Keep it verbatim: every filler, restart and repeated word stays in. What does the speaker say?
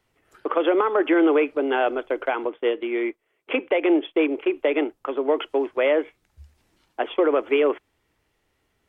Because I remember during the week when uh, Mister Cromwell said to you, keep digging, Stephen, keep digging, because it works both ways. I sort of a veil